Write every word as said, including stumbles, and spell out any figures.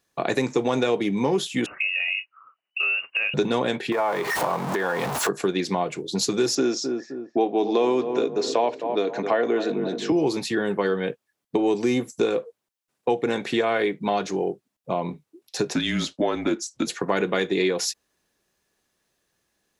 I think the one that will be most useful, the no M P I um, variant for, for these modules. And so this is what will load the, the soft, the compilers and the tools into your environment, but we'll leave the Open M P I module um, to, to use one that's that's provided by the A L C.